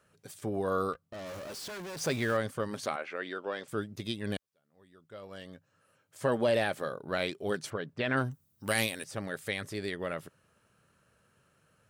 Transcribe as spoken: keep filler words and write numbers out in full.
for uh, a service, like you're going for a massage, or you're going for to get your nails done, or you're going for whatever, right? Or it's for a dinner, right? And it's somewhere fancy that you're going to.